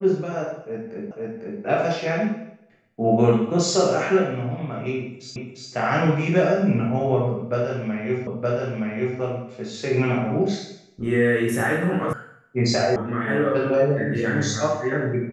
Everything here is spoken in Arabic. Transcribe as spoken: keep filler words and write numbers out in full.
بس بقى ات- ات- ات- اتقفش يعني. والقصة الأحلى إن هما إيه استعانوا بيه بقى، إن هو ب- بدل ما يفضل بدل ما يفضل في السجن محبوس ي- يساعدهم اصلا. يساعدهم. هم حلو قوي في وابتدوا بقى الحته دي يعملوا يعني فلوس أكتر حرفيا.